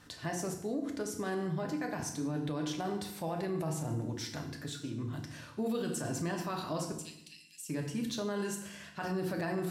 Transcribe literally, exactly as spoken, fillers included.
heißt das Buch, das mein heutiger Gast über Deutschland vor dem Wassernotstand geschrieben hat. Uwe Ritzer ist mehrfach ausgezeichneter Investigativjournalist, hat in den vergangenen